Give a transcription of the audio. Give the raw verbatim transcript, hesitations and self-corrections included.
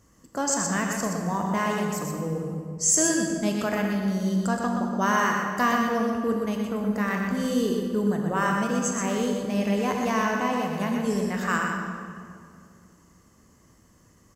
ก็สามารถส่งมอบได้อย่างสมบูรณ์ซึ่งในกรณีนี้ก็ต้องบอกว่าการลงทุนในโครงการที่ดูเหมือนว่าไม่ได้ใช้ในระยะยาวได้อย่างยั่งยืนนะคะ